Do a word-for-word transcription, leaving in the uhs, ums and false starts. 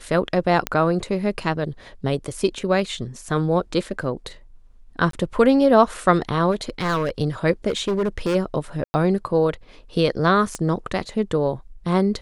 felt about going to her cabin made the situation somewhat difficult. After putting it off from hour to hour in hope that she would appear of her own accord, he at last knocked at her door, and,